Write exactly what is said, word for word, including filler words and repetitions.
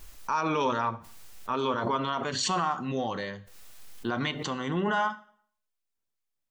Allora, allora, quando una persona muore, la mettono in una...